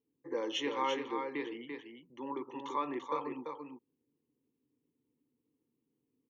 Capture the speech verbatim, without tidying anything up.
Gérald Perry, dont le contrat n'est pas renouvelé.